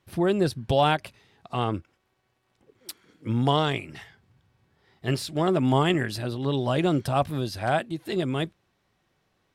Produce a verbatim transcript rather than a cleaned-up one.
if we're in this black um, mine, and one of the miners has a little light on top of his hat, you think it might